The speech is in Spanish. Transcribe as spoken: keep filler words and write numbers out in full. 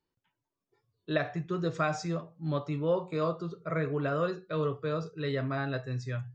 La actitud de Fazio motivó que otros reguladores europeos le llamaran la atención.